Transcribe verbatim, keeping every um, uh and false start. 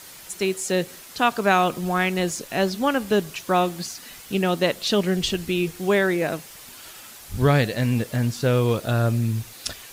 States to talk about wine as, as one of the drugs, you know, that children should be wary of. Right, and and so um,